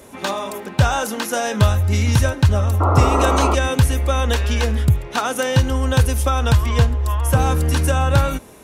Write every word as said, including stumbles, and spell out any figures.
But dat is om zij maar easier now. Dingen die gaan ze van een kien. Haza en una ze van een vien. Saft die